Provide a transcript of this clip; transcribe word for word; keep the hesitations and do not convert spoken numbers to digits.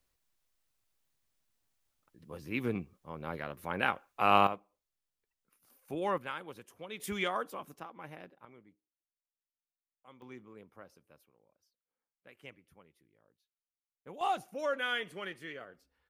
Was it even? Oh, now I got to find out. Uh, four of nine. Was it twenty-two yards off the top of my head? I'm going to be unbelievably impressed if that's what it was. That can't be twenty-two yards. It was four of nine, twenty-two yards.